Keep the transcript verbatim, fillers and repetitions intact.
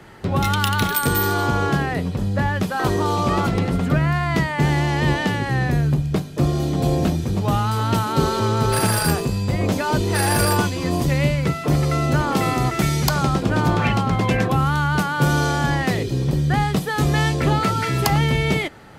Why? There's a hole on his dress. Why? He got hair on his teeth. No, no, no. Why? There's a man called Tate.